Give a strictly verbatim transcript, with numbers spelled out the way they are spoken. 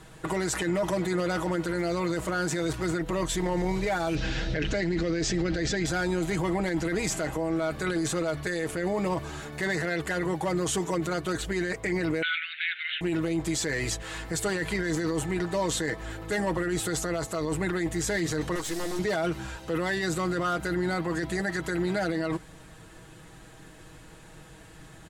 Que no continuará como entrenador de Francia después del próximo Mundial. El técnico de cincuenta y seis años dijo en una entrevista con la televisora T F uno que dejará el cargo cuando su contrato expire en el verano de dos mil veintiséis. Estoy aquí desde dos mil doce, tengo previsto estar hasta dos mil veintiséis, el próximo Mundial, pero ahí es donde va a terminar porque tiene que terminar en algún